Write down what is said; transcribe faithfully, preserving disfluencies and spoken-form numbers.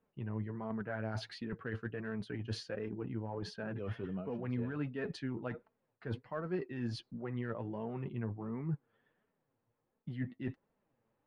you know, your mom or dad asks you to pray for dinner, and so you just say what you've always said. Go through the motions, but when you yeah. really get to, like, because part of it is when you're alone in a room, you it